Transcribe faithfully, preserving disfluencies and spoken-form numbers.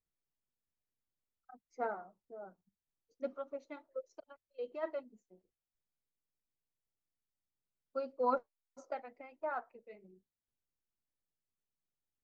अच्छा अच्छा। उसने प्रोफेशनल कोर्स कर रखा है क्या कहीं से? कोई कोर्स कर रखा है क्या आपके फ्रेंड ने?